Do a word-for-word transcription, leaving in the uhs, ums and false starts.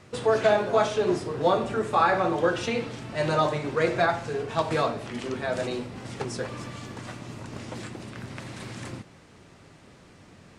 Let's work on questions one through five on the worksheet, and then I'll be right back to help you out if you do have any concerns.